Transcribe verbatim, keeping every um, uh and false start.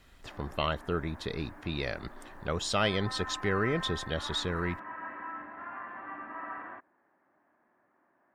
from five thirty to eight p.m. No science experience is necessary.